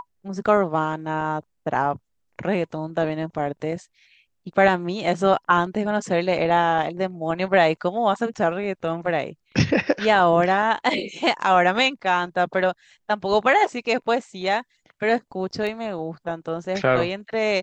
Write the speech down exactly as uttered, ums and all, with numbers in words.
música urbana, trap, reggaetón también en partes. Y para mí eso antes de conocerle era el demonio por ahí. ¿Cómo vas a escuchar reggaetón por ahí? Y ahora, ahora me encanta, pero tampoco para decir que es poesía, pero escucho y me gusta. Entonces estoy Claro. entre